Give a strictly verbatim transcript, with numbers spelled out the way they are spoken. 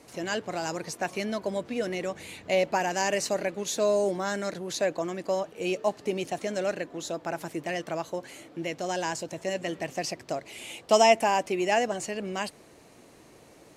por la labor que está haciendo como pionero eh, para dar esos recursos humanos, recursos económicos y optimización de los recursos para facilitar el trabajo de todas las asociaciones del tercer sector. Todas estas actividades van a ser más